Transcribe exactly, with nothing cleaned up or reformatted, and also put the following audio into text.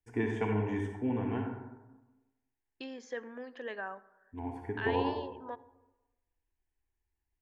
Que eles chamam de escuna, né? Isso, é muito legal. Nossa, que Aí, top. mo-